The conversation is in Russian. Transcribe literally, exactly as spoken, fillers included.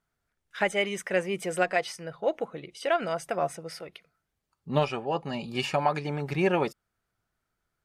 Хотя риск развития злокачественных опухолей все равно оставался высоким. Но животные еще могли мигрировать